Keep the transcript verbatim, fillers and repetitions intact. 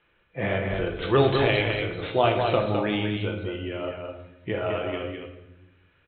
and the drill tanks and the flying submarines and the uh, yeah, you know,